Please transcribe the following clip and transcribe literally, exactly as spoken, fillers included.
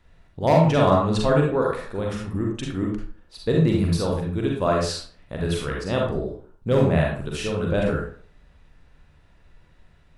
Long John was hard at work, going from group to group, spending himself in good advice, and as for example, no man could have shown a better.